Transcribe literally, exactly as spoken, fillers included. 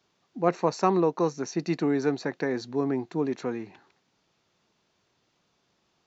But for some locals the city tourism sector is booming too literally.